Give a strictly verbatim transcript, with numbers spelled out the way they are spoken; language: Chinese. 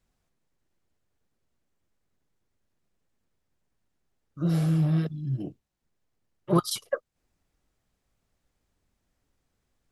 嗯，我觉